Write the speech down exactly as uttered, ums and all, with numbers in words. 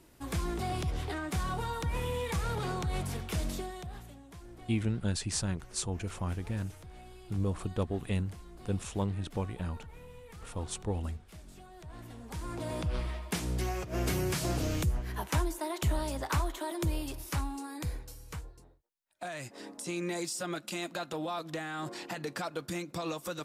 Even as he sank, the soldier fired again, and Milford doubled in, then flung his body out, fell sprawling. I promise that I try, that I will try to meet someone. Hey, teenage summer camp, got the walk down. Had to cop the pink polo for the